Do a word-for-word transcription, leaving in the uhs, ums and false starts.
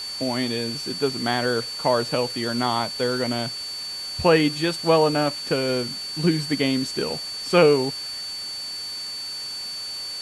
point is it doesn't matter if the car's healthy or not. They're going to play just well enough to lose the game still. So